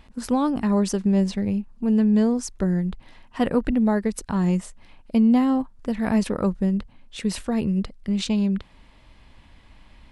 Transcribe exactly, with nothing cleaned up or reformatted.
Those long hours of misery, when the mills burned, had opened Margaret's eyes, and now that her eyes were opened, she was frightened and ashamed.